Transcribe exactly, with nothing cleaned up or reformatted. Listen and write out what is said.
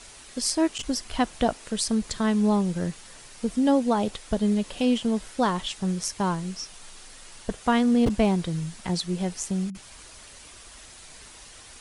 The search was kept up for some time longer, with no light but an occasional flash from the skies, but finally abandoned, as we have seen.